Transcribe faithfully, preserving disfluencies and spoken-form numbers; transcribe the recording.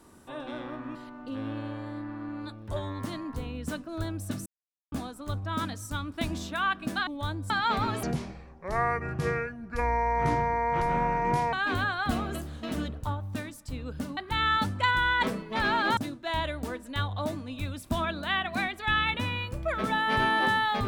In olden days, a glimpse of was looked on as something shocking, but once anything goes. Good authors too, who now God knows do better words now only used for letter words writing prose.